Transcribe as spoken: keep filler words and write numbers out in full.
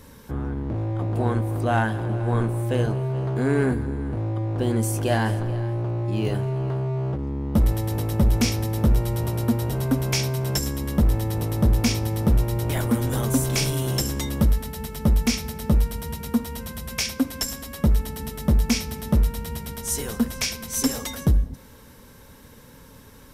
I wanna fly, I wanna feel, mm, up in the sky, yeah. Silk, silk.